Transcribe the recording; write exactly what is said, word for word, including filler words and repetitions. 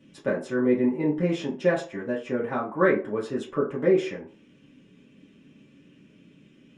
Spencer made an impatient gesture that showed how great was his perturbation.